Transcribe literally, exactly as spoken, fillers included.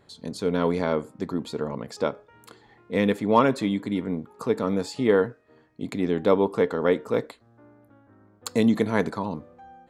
And so now we have the groups that are all mixed up. And if you wanted to, you could even click on this here. You could either double click or right click, and you can hide the column.